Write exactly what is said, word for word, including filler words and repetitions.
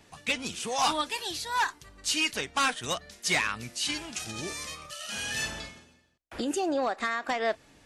我跟你说，我跟你说，七嘴八舌讲清楚。迎接你我他，快乐